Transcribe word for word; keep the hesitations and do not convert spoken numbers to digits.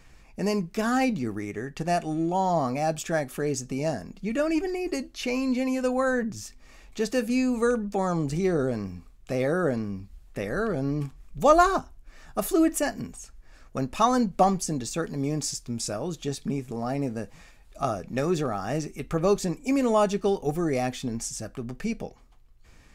and then guide your reader to that long abstract phrase at the end. You don't even need to change any of the words. Just a few verb forms here and there and there, and voila! A fluid sentence. When pollen bumps into certain immune system cells just beneath the lining of the uh, nose or eyes, it provokes an immunological overreaction in susceptible people.